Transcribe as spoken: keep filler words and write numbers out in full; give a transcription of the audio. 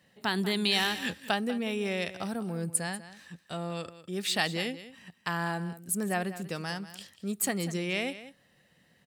Pandémia. Pandémia je ohromujúca, je všade a sme zavretí doma, nič sa nedeje